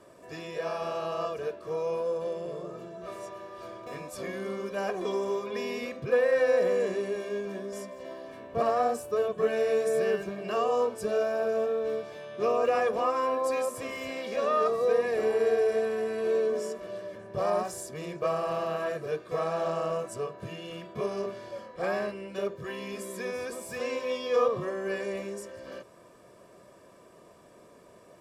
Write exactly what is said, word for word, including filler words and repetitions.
The outer courts, into that holy place, past the brazen altar, Lord, I want to see your face. Pass me by the crowds of people and the priests who sing your praise.